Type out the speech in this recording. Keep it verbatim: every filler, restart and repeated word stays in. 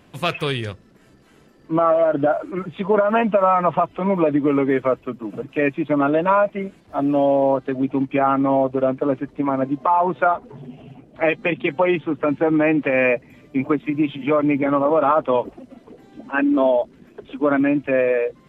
L'ho fatto io. Ma guarda, sicuramente non hanno fatto nulla di quello che hai fatto tu, perché si sono allenati, hanno seguito un piano durante la settimana di pausa, e perché poi sostanzialmente in questi dieci giorni che hanno lavorato hanno sicuramente